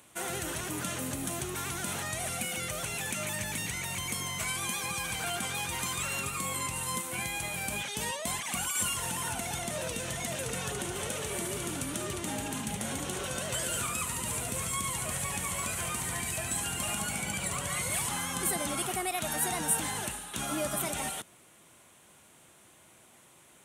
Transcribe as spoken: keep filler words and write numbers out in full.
嘘で塗り固められた空の下、見落とされた